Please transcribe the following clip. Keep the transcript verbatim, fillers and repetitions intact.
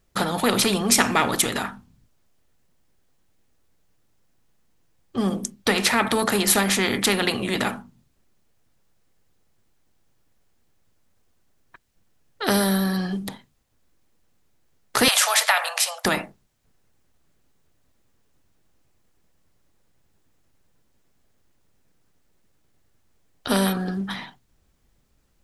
可能会有些影响吧，我觉得。嗯，对，差不多可以算是这个领域的。嗯，可以说是大明星，对。嗯，